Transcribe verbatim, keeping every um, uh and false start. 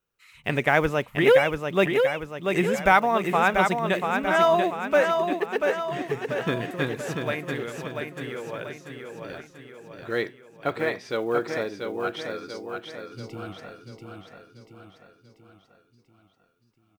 And the guy was like, really? And the guy was like, like, really? The guy was like, like, is this Babylon five? I was like, no, no, but, but, explain to him, explain to you what. Great. Okay, so we're excited. So we're excited. So we're excited. So we're excited.